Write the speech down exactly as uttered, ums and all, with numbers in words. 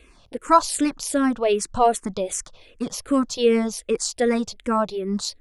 The cross slipped sideways past the disc, its courtiers, its stellated guardians,